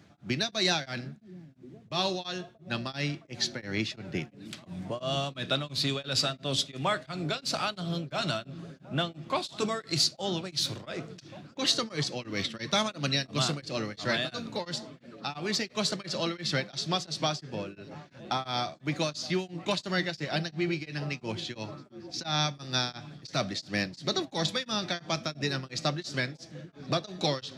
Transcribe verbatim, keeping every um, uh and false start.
binabayaran, bawal na may expiration date. Ba, may tanong si Wela Santos kay Mark, hanggang saan ang hangganan ng customer is always right? Customer is always right. Tama naman yan. Customer is always right. But of course, uh, we say customer is always right as much as possible uh, because yung customer kasi ang nagbibigay ng negosyo sa mga establishments. But of course, may mga karapatan din ang mga establishments. But of course,